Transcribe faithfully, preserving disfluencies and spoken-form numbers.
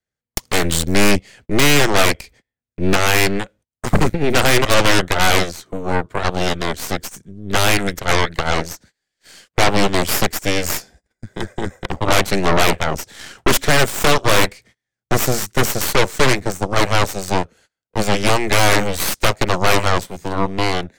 And just me, me and like nine, nine other guys who were probably in their sixties, nine retired guys, probably in their sixties, watching The Lighthouse, which kind of felt like, this is this is so fitting because The Lighthouse is a is a young guy who's stuck in a lighthouse with an old man,